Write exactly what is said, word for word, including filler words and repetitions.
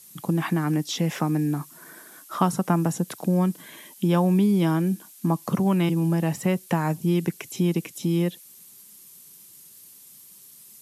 نكون نحن عم نتشافى منها، خاصة بس تكون يومياً مقرونة بممارسات تعذيب كتير كتير